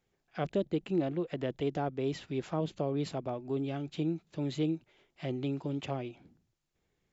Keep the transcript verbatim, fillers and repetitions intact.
after taking a look at the database we found stories about Goh Yihan Chao Tzee Cheng and Lee Khoon Choy